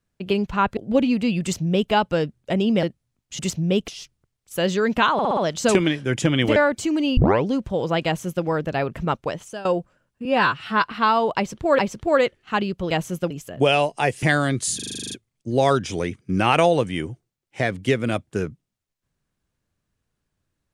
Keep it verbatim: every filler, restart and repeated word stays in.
getting popular. What do you do? You just make up a an email that should just make says you're in college. So too many, there are too many. There ways. are too many loopholes, I guess, is the word that I would come up with. So yeah, how, how I support it. I support it. How do you police? Guess is the Lisa. Well, I parents largely, not all of you, have given up the